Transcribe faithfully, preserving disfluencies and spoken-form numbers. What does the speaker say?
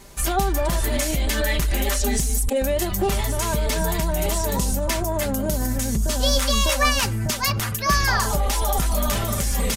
So lovely. Feel like Christmas. Spirit of Christmas. D J Red, let's go.